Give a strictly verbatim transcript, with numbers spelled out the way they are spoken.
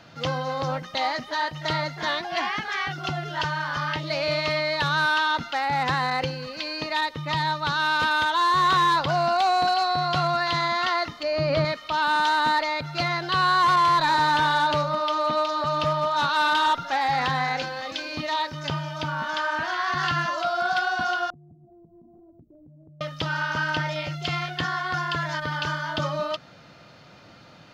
गोट सतसंग में बुला ले आप हरी रखवाला हो ऐसे पार किनारा हो आप हरी रखवाला हो पार किनारा हो।